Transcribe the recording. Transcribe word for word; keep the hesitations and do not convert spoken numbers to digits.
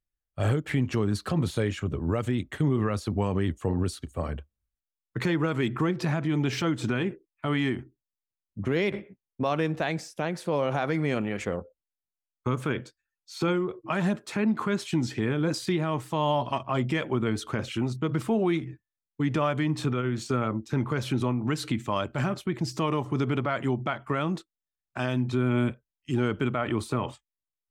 I hope you enjoy this conversation with Ravi Kumaraswamy from Riskified. Okay, Ravi, great to have you on the show today. How are you? Great, Martin. Thanks. Thanks for having me on your show. Perfect. So I have ten questions here. Let's see how far I get with those questions. But before we, we dive into those um, ten questions on Riskified, perhaps we can start off with a bit about your background and uh, you know, a bit about yourself.